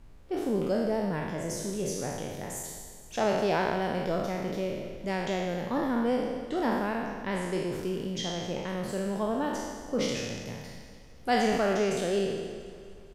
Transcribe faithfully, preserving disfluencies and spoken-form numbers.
به فرودگاهی در مرکز سوریه صورت گرفته است. شبکه العلم ادعا کرده که در جریان آن حمله دو نفر از به گفته این شبکه عناصر مقاومت کشته شده بودند. وزیر خارجه اسرائیل